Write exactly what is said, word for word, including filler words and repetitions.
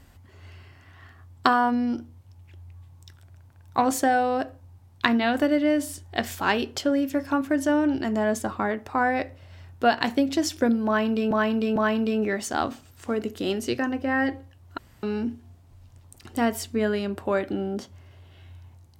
Um, also, I know that it is a fight to leave your comfort zone, and that is the hard part, but I think just reminding, reminding, reminding yourself for the gains you're gonna get, um, that's really important.